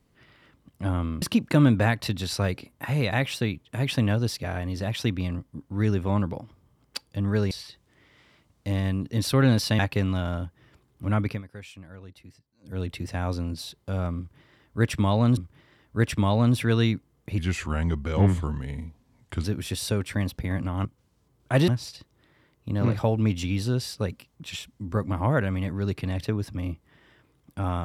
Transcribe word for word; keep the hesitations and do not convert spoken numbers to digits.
Um, just keep coming back to just like, hey, I actually, I actually know this guy, and he's actually being really vulnerable, and really, and and sort of in the same back in the when I became a Christian early two early two thousands. Um, Rich Mullins, Rich Mullins really he, he just rang a bell mm, for me because it was just so transparent and on. I just, you know, mm. like Hold Me Jesus, like just broke my heart. I mean, it really connected with me. Uh,